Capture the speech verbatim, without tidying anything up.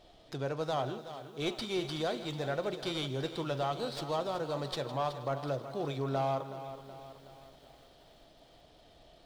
வருவதால் ஏடிஏஜிஐ இந்த நடவடிக்கையை எடுத்துள்ளதாக சுகாதார அமைச்சர் மார்க் பட்லர் கூறியுள்ளார்.